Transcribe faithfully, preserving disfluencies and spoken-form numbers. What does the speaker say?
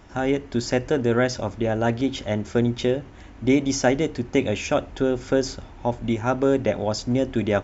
hired to settle the rest of their luggage and furniture they decided to take A short tour first of the harbour that was near to their